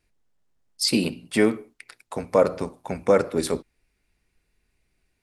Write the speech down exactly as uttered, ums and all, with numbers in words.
Sí, yo comparto, comparto esa